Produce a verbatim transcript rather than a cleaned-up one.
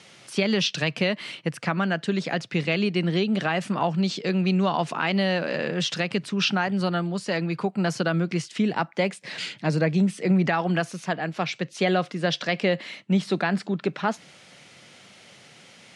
Strecke. Jetzt kann man natürlich als Pirelli den Regenreifen auch nicht irgendwie nur auf eine äh, Strecke zuschneiden, sondern muss ja irgendwie gucken, dass du da möglichst viel abdeckst. Also da ging es irgendwie darum, dass es halt einfach speziell auf dieser Strecke nicht so ganz gut gepasst